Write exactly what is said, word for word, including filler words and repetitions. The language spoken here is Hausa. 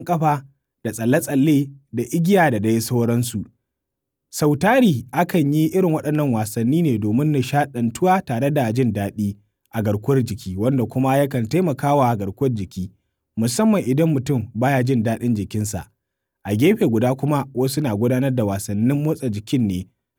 ƙafa da tsalle-tsalle da igiya da dai sauransu. Sau tari akan yi irin waɗannan wasanni ne domin nishaɗantuwa tare da jin daɗi a garkuwar jiki, wanda kuma yakan taimakawa garkuwar jiki, musamman idan mutum baya jin daɗin jikinsa. A gefe guda kuma wasu na gudanar da wasannin motsa jikin ne